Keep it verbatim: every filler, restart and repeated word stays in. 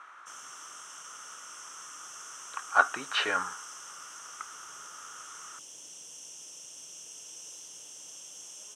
А ты чем?